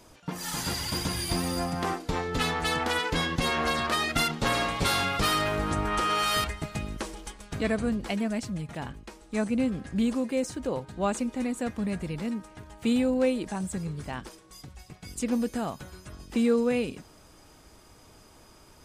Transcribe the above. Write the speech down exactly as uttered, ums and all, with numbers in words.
여러분 안녕하십니까? 여기는 미국의 수도 워싱턴에서 보내드리는 브이오에이 방송입니다. 지금부터 브이오에이